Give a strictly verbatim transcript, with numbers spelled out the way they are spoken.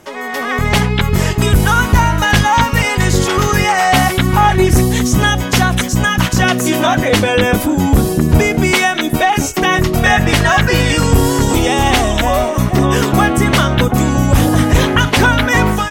You know that my loving is true, yeah. All these Snapchat, Snapchat, you know they belly fool. B B M FaceTime, baby, no be you, yeah. What him man go do?